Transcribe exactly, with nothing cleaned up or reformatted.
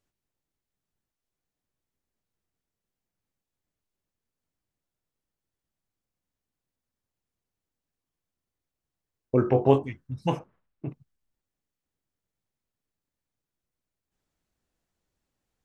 O el popote.